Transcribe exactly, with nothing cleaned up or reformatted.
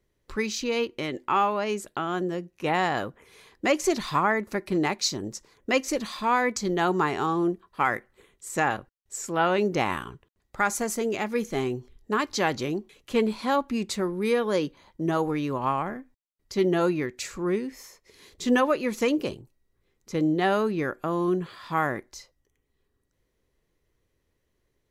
appreciate and always on the go. Makes it hard for connections. Makes it hard to know my own heart. So, slowing down, processing everything, not judging, can help you to really know where you are, to know your truth, to know what you're thinking, to know your own heart.